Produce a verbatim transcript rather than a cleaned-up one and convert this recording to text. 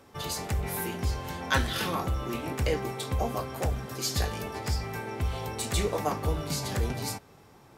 challenges you face, and how were you able to overcome these challenges? Did you overcome these challenges?